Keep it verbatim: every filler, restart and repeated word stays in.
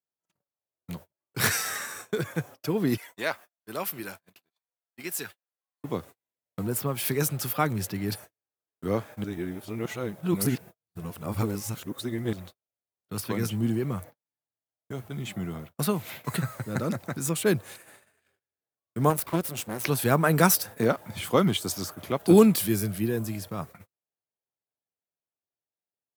No. Tobi. Ja, wir laufen wieder. Wie geht's dir? Super. Beim letzten Mal habe ich vergessen zu fragen, wie es dir geht. Ja, mit der Idee sind wir steigen. Flugsig. Du hast vergessen, müde wie immer. Ja, bin ich müde halt. Achso, okay. Ja dann, ist doch schön. Wir machen es kurz und schmerzlos. Wir haben einen Gast. Ja, ich freue mich, dass das geklappt hat. Und wir sind wieder in Sigis Bar.